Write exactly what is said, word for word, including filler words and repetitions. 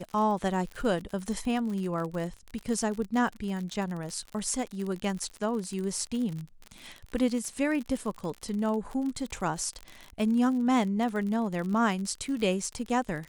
all that I could of the family you are with, because I would not be ungenerous or set you against those you esteem. But it is very difficult to know whom to trust, and young men never know their minds two days together.